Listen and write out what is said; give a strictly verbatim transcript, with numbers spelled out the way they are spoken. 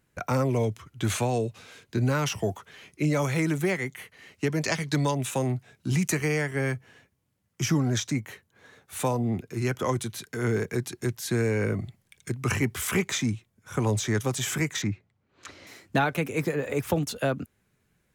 De aanloop, de val, de naschok. In jouw hele werk, jij bent eigenlijk de man van literaire journalistiek. Van, je hebt ooit het, uh, het, het, uh, het begrip frictie gelanceerd. Wat is frictie? Nou, kijk, ik, ik vond... Uh...